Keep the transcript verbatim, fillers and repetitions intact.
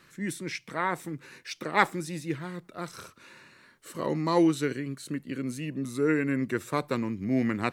Füßen strafen, strafen Sie sie hart, ach, Frau Mauserings mit ihren sieben Söhnen, Gevattern und Muhmen hat